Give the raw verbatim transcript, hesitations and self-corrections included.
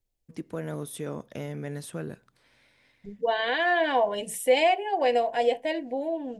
tipo de negocio en Venezuela. Wow, ¿en serio? Bueno, allá está el boom